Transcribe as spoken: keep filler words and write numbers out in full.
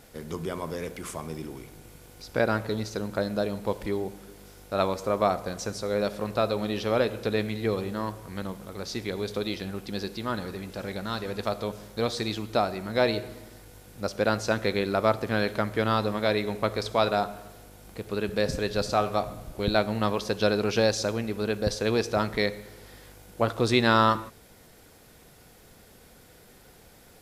eh, dobbiamo avere più fame di lui. Spera anche mister un calendario un po' più dalla vostra parte, nel senso che avete affrontato, come diceva lei, tutte le migliori, no? Almeno la classifica questo dice, nelle ultime settimane avete vinto a Recanati, avete fatto grossi risultati, magari la speranza è anche che la parte finale del campionato, magari con qualche squadra che potrebbe essere già salva, quella con una forse già retrocessa, quindi potrebbe essere questa anche qualcosina